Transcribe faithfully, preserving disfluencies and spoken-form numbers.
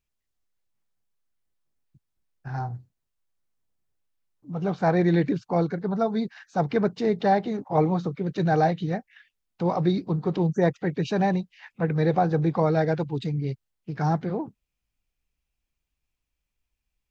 हाँ, मतलब सारे रिलेटिव्स कॉल करके, मतलब अभी सबके बच्चे क्या है कि ऑलमोस्ट सबके बच्चे नालायक ही है, तो अभी उनको तो उनसे एक्सपेक्टेशन है नहीं, बट मेरे पास जब भी कॉल आएगा तो पूछेंगे कि कहाँ पे हो।